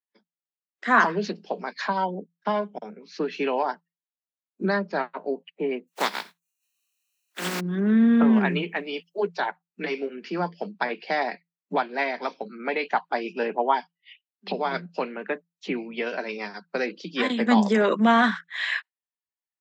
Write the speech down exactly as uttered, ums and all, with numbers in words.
ค่ความะ รู้สึกผมอะ ข้าว ข้าวของซูชิโร่อะ น่าจะโอเคกว่า อืเออ อันนี้ ม อันนี้พูดจากในมุมที่ว่า ผมไปแค่วันแรก แล้วผมไม่ได้กลับไปอีกเลย เพราะว่า อเืพราะว่าอ คนมันก็คิวเยอะ อะไรเงี้ยครับ ก็เลยขี้เใกชีย่ มันไปต่อ เยอะมาก